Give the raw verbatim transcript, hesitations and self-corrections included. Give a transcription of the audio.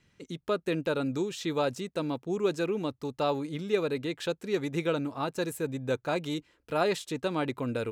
ಇಪ್ಪತ್ತೆಂಟರಂದು, ಶಿವಾಜಿ ತಮ್ಮ ಪೂರ್ವಜರು ಮತ್ತು ತಾವು ಇಲ್ಲಿಯವರೆಗೆ ಕ್ಷತ್ರಿಯ ವಿಧಿಗಳನ್ನು ಆಚರಿಸದಿದ್ದಕ್ಕಾಗಿ ಪ್ರಾಯಶ್ಚಿತ್ತ ಮಾಡಿಕೊಂಡರು.